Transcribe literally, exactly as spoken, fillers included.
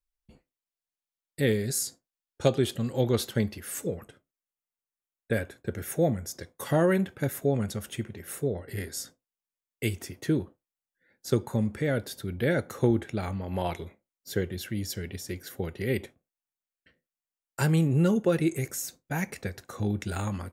is published on August twenty-fourth that the performance, the current performance of G P T four is eighty-two. So compared to their CodeLlama model, thirty-three, thirty-six, forty-eight, I mean, nobody expected CodeLlama